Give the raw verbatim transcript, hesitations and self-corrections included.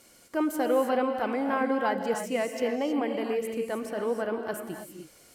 इदं सरोवरं तमिळुनाडुराज्यस्य चेन्नैमण्डले स्थितं सरोवरम् अस्ति।